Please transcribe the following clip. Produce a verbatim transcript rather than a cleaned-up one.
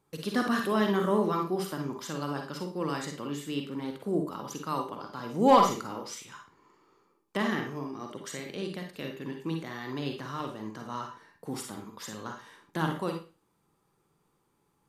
Kaikki tapahtui aina rouvan kustannuksella, vaikka sukulaiset olisi viipyneet kuukausikaupalla tai vuosikausia. Tähän huomautukseen ei kätkeytynyt mitään meitä halventavaa kustannuksella. Tarkoit